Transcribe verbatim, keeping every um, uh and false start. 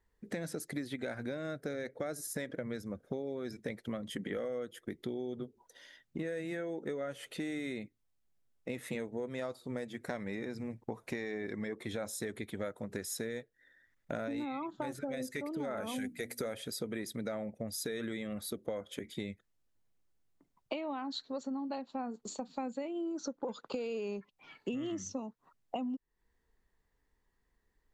Tem essas crises de garganta, é quase sempre a mesma coisa, tem que tomar antibiótico e tudo. E aí eu, eu acho que, enfim, eu vou me automedicar mesmo, porque eu meio que já sei o que que vai acontecer. Aí, Não mas, faça mas o que isso que tu acha? O não. que que tu acha sobre isso? Me dá um conselho e um suporte aqui. Eu acho que você não deve faz- fazer isso, porque Hum. isso é